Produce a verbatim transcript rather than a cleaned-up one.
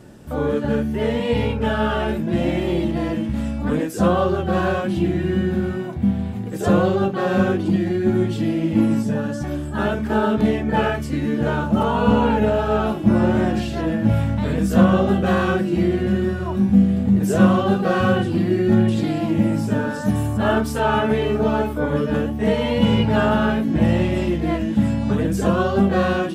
For the thing I've made it, when it's all about you, it's all about you, Jesus. I'm coming back to the heart of worship, when it's all about you, it's all about you, Jesus. I'm sorry, Lord, for the thing I've made it, when it's all about you.